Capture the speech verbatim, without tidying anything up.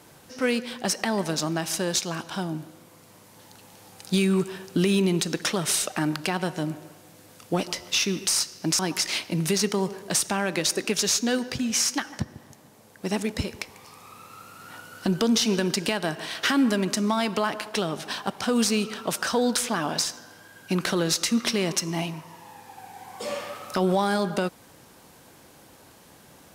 As elvers on their first lap home. You lean into the clough and gather them, wet shoots and spikes, invisible asparagus that gives a snow pea snap with every pick. And bunching them together, hand them into my black glove, a posy of cold flowers in colours too clear to name. A wild bow